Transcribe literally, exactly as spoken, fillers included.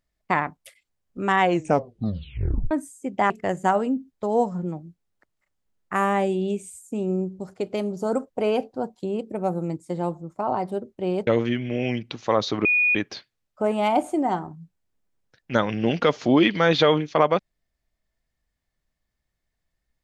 Tá. Mas Tá. Hum. uma cidade, casal em torno, aí sim, porque temos Ouro Preto aqui, provavelmente você já ouviu falar de Ouro Já Preto. ouvi muito falar sobre o Preto. Conhece, não? Não, nunca fui, mas já ouvi falar bastante.